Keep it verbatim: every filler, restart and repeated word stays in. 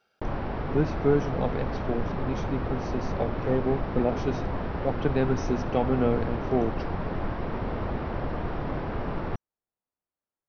This version of X-Force initially consists of Cable, Colossus, Doctor Nemesis, Domino, and Forge.